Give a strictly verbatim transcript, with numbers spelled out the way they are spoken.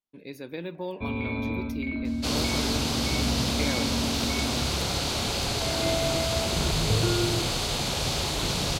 is available on longevity in North America.